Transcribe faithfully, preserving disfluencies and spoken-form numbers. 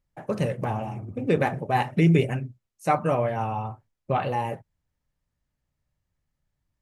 Có thể bảo là cái người bạn của bạn đi biển xong rồi ờ, gọi là